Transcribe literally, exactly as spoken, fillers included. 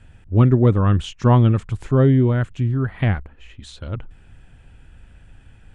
"Wonder whether I'm strong enough to throw you after your hat," she said.